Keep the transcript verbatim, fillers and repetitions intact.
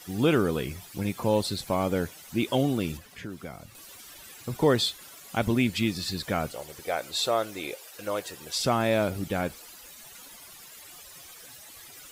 literally when he calls his Father the only true God. Of course, I believe Jesus is God's only begotten Son, the anointed Messiah who died